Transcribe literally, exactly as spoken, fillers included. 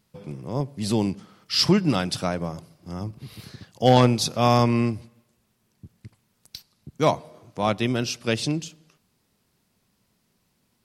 ne? Wie so ein Schuldeneintreiber. Ja? Und ähm, ja, war dementsprechend